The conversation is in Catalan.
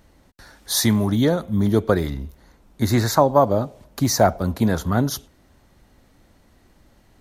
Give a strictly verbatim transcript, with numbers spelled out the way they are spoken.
Si moria, millor per ell; i si se salvava, qui sap en quines mans